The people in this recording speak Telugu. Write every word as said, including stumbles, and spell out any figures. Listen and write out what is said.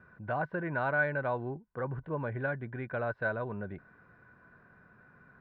దాసరి నారాయణరావు ప్రభుత్వ మహిళా డిగ్రీ కళాశాల ఉన్నది.